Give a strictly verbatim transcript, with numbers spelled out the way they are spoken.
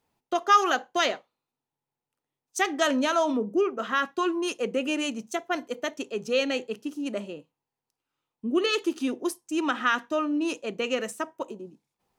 to kawla toya caggal nyalawma gulɗo ha tolni e degereji capanɗe tati e jeenayi e kikiɗa he ngule kiki ustima ha tolni e degere sappo e ɗiɗi